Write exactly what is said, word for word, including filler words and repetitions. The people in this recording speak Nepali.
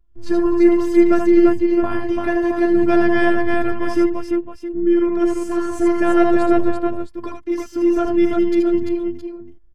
मेरो